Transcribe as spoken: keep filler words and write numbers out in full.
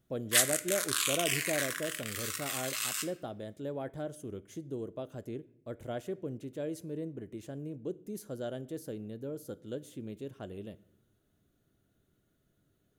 पंजाबांतल्या उत्तराधिकाराच्या संघर्शा आड आपल्या ताब्यांतले वाठार सुरक्षीत दवरपाखातीर अठराशे पंचेचाळीस मेरेन ब्रिटिशांनी बत्तीस हजारांचें सैन्यदळ सतलज शिमेचेर हालयलें.